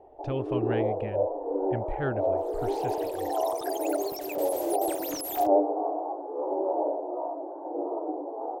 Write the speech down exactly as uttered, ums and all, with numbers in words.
The telephone rang again, imperatively, persistently.